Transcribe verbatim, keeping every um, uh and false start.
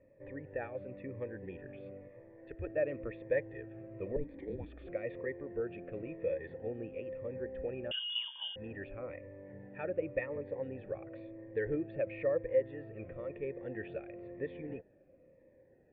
three thousand two hundred meters. To put that in perspective, the world's tallest skyscraper, Burj Khalifa, is only eight hundred twenty-nine meters high. How do they balance on these rocks? Their hooves have sharp edges and concave undersides. This unique